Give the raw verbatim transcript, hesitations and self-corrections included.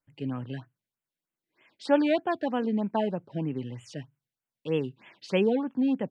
markkinoilla. Se oli epätavallinen päivä Ponyvillessä. Ei, se ei ollut niitä